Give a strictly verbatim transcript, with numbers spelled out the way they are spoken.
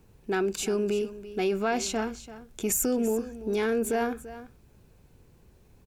na Mchumbi, Naivasha, Kisumu, Nyanza,